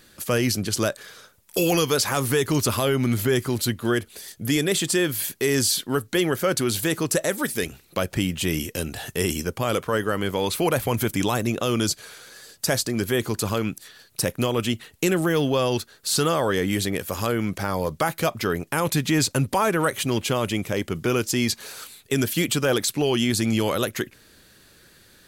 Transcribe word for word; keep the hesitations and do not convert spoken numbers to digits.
phase and just let all of us have vehicle to home and vehicle to grid. The initiative is re- being referred to as vehicle to everything by P G and E. The pilot program involves Ford F one fifty Lightning owners testing the vehicle to home technology in a real-world scenario, using it for home power backup during outages and bidirectional charging capabilities. In the future, they'll explore using your electric